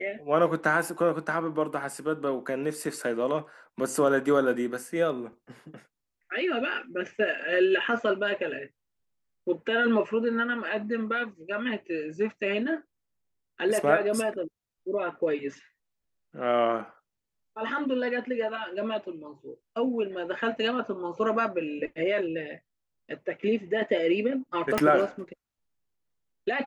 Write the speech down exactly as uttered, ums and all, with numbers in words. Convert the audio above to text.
يعني. وانا كنت حاسس كنت كنت حابب برضه حاسبات بقى، وكان نفسي في صيدله، بس ولا دي ولا دي، بس يلا. ايوه بقى، بس اللي حصل بقى كالاتي: كنت انا المفروض ان انا مقدم بقى في جامعه زفت هنا، قال لك لا، اسمها. جامعه المنصوره كويسه. اه. الحمد لله جات لي جدا- جامعه المنصوره. اول ما دخلت جامعه المنصوره بقى بال هي ال- التكليف ده تقريبا اعتقد اتلغى. رسم كده. لا،